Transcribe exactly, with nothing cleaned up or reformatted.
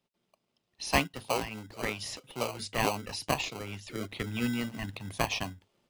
Sanctifying grace flows down especially through communion and confession.